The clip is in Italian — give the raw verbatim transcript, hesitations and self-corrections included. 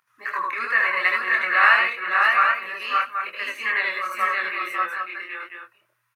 nel computer, nelle cellulari, nelle smart T V e persino nelle versioni del videogiochi.